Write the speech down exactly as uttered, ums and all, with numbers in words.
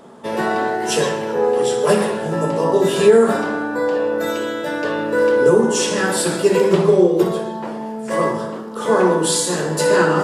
Jack was right in the bubble here. No chance of getting the gold from Carlos Santana.